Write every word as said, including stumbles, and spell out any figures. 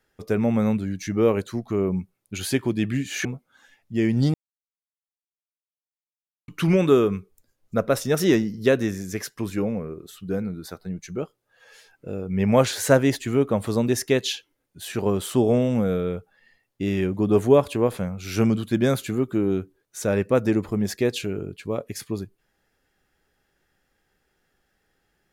tellement maintenant de youtubeurs et tout que je sais qu'au début, il y a une ligne. Tout le monde euh, n'a pas cette inertie. Il y a des explosions euh, soudaines de certains youtubeurs. Euh, mais moi, je savais, si tu veux, qu'en faisant des sketchs sur euh, Sauron euh, et God of War, tu vois, je me doutais bien, si tu veux, que ça allait pas, dès le premier sketch, euh, tu vois, exploser.